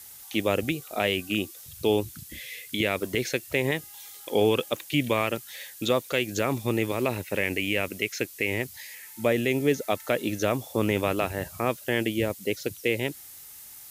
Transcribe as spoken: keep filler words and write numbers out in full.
की बार भी आएगी। तो ये आप देख सकते हैं। और अब की बार जो आपका एग्ज़ाम होने वाला है फ्रेंड, ये आप देख सकते हैं बाई लैंग्वेज आपका एग्ज़ाम होने वाला है। हाँ फ्रेंड, ये आप देख सकते हैं